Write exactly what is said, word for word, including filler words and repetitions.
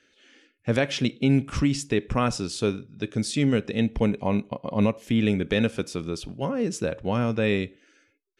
have actually increased their prices. So the consumer at the end point are, are not feeling the benefits of this. Why is that? Why are they